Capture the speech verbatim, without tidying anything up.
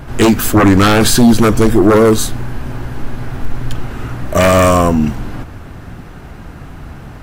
eight forty-nine season, I think it was. Um,